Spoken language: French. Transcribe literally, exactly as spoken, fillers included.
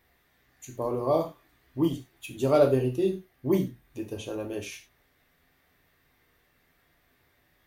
Tu parleras ? Oui. Tu diras la vérité ? Oui, détacha la mèche.